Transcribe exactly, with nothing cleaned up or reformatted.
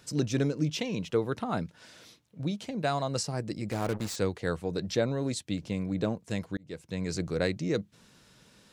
It's legitimately changed over time. We came down on the side that you got to be so careful that generally speaking, we don't think regifting is a good idea.